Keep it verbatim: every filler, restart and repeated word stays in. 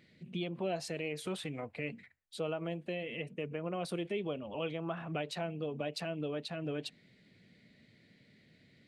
tiempo de hacer eso, sino que solamente este, ven una basurita y bueno, alguien más va echando, va echando, va echando, va echando.